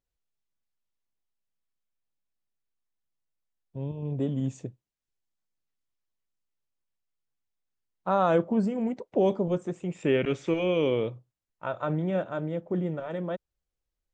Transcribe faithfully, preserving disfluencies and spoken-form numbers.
Hum, delícia. Ah, eu cozinho muito pouco, eu vou ser sincero. Eu sou. A, a minha, a minha culinária é mais